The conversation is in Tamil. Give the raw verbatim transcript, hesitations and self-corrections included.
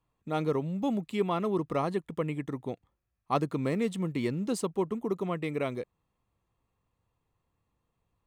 நாங்க ரொம்ப முக்கியமான ஒரு பிராஜக்ட் பண்ணிக்கிட்டு இருக்கோம், அதுக்கு மேனேஜ்மென்ட் எந்த சப்போர்டும் குடுக்க மாட்டேங்கறாங்க.